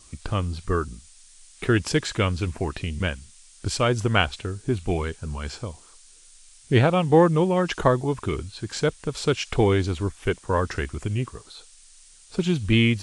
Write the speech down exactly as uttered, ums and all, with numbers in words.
tons burden, carried six guns and fourteen men, besides the master, his boy, and myself. They had on board no large cargo of goods, except of such toys as were fit for our trade with the negroes, such as beads,